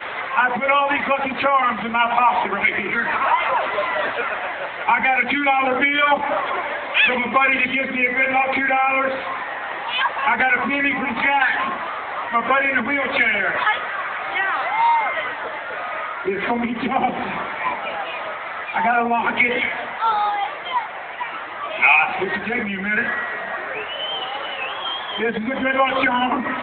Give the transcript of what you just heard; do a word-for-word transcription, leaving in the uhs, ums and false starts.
I put all these Lucky Charms in my pocket right here. I got a two dollar bill from a buddy that gives me a good luck two dollars. I got a penny from Jack, my buddy in a wheelchair. It's going to be tough. I got to lock it. Ah, this will take me a minute. This is a good luck charm.